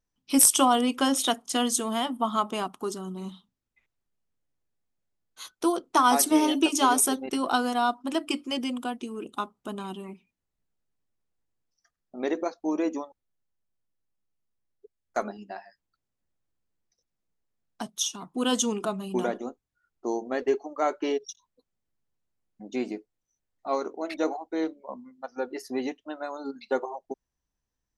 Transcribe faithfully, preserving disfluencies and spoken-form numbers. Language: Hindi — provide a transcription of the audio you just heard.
हिस्टोरिकल स्ट्रक्चर जो है वहां पे आपको जाना है। तो हाँ जी, ताजमहल भी तब तो जा जल्दी सकते हो मेरी अगर आप, मतलब कितने दिन का टूर आप बना रहे हो? मेरे पास पूरे जून का महीना है। अच्छा, पूरा जून का महीना। पूरा जून। तो मैं देखूंगा कि जी जी। और उन जगहों पे म- मतलब इस विजिट में मैं उन जगहों को